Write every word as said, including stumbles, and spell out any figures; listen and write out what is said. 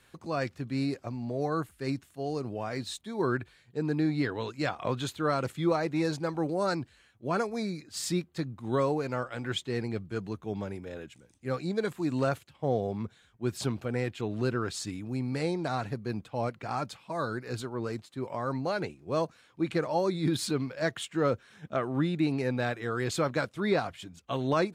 look like to be a more faithful and wise steward in the new year? Well, yeah, I'll just throw out a few ideas. Number one, why don't we seek to grow in our understanding of biblical money management? You know, even if we left home with some financial literacy, we may not have been taught God's heart as it relates to our money. Well, we could all use some extra uh, reading in that area. So I've got three options: a light